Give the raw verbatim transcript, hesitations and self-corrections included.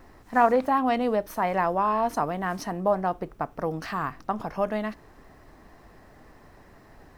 เราได้แจ้งไว้ในเว็บไซต์แล้วว่าสระว่ายน้ำชั้นบนเราปิดปรับปรุงค่ะต้องขอโทษด้วยนะ